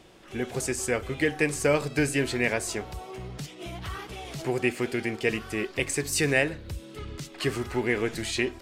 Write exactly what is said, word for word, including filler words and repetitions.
Le processeur Google Tensor deuxième génération. Pour des photos d'une qualité exceptionnelle, que vous pourrez retoucher